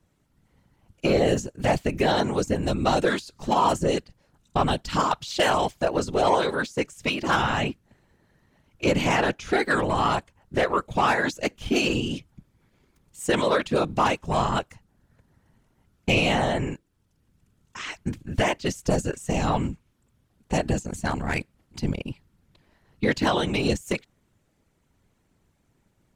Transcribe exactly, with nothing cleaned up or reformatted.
is that the gun was in the mother's closet on a top shelf that was well over six feet high. It had a trigger lock that requires a key, similar to a bike lock, and that just doesn't sound, that doesn't sound right to me. You're telling me a six